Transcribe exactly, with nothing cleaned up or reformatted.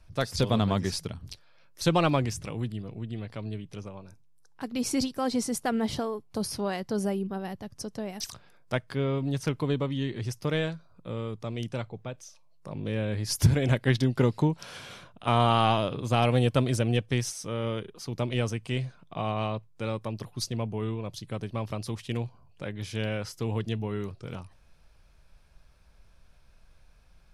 Tak třeba na magistra. Třeba na magistra, uvidíme, uvidíme, kam mě vítr zavane. A když jsi říkal, že jsi tam našel to svoje, to zajímavé, tak co to je? Tak mě celkově baví historie, tam je jí teda kopec, tam je historie na každém kroku a zároveň je tam i zeměpis, jsou tam i jazyky a teda tam trochu s nima bojuju, například teď mám francouzštinu, takže s tou hodně bojuju teda.